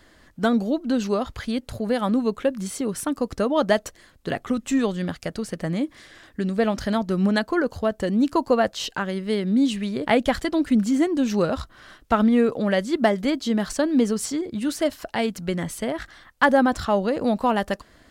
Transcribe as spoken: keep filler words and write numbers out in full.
d'un groupe de joueurs priés de trouver un nouveau club d'ici au cinq octobre, date de la clôture du mercato cette année. Le nouvel entraîneur de Monaco, le croate Niko Kovac, arrivé mi-juillet, a écarté donc une dizaine de joueurs. Parmi eux, on l'a dit, Baldé, Jemerson, mais aussi Youssef Haït Benasser, Adama Traoré ou encore l'attaquant